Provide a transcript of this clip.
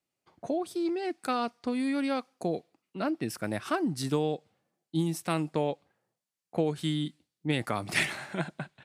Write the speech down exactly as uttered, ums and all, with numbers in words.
コーヒーメーカーというよりはこうなんていうんですかね、半自動インスタントコーヒーメーカーみたいな